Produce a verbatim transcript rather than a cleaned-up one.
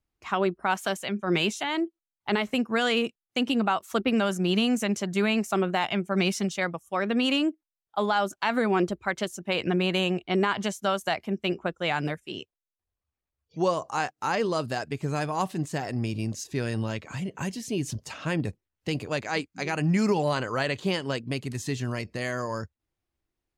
how we process information. And I think really thinking about flipping those meetings into doing some of that information share before the meeting allows everyone to participate in the meeting and not just those that can think quickly on their feet. Well, I, I love that because I've often sat in meetings feeling like I, I just need some time to think. Like I, I got a noodle on it, right? I can't like make a decision right there. Or